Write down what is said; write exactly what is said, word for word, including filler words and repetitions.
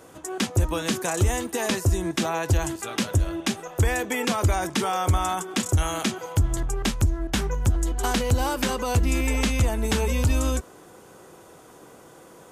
Te pones caliente sin playa. Baby, no hagas drama. uh. I love your body and the way you do